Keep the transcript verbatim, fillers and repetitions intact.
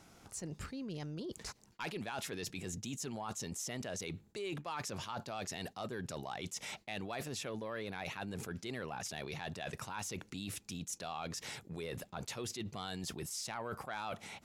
and premium meat. I can vouch for this because Dietz and Watson sent us a big box of hot dogs and other delights, and wife of the show, Lori, and I had them for dinner last night. We had uh, the classic beef Dietz dogs with uh, toasted buns, with sauerkraut,